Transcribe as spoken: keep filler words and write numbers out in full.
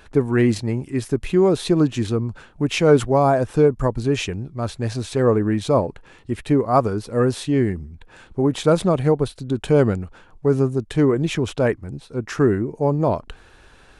The reasoning is the pure syllogism which shows why a third proposition must necessarily result if two others are assumed, but which does not help us to determine whether the two initial statements are true or not.